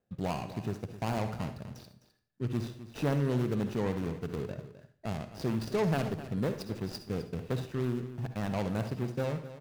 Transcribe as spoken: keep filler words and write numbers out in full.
blobs, which is the file contents, which is generally the majority of the data. Uh, so you still have the commits, which is the, the history and all the messages there,